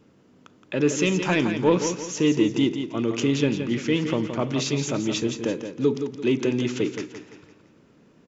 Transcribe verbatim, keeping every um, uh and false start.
At the same time, both say they did, on occasion, refrain from publishing submissions that looked blatantly fake.